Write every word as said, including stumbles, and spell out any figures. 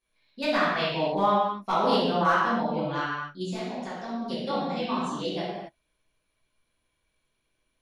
一旦被曝光，否認嘅話都冇用啦，而且毛澤東亦都唔希望自己嘅